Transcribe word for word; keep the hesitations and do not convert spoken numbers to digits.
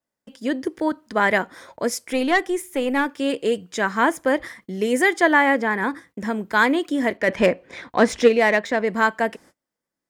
एक युद्धपोत द्वारा ऑस्ट्रेलिया की सेना के एक जहाज पर लेजर चलाया जाना धमकाने की हरकत है। ऑस्ट्रेलिया रक्षा विभाग का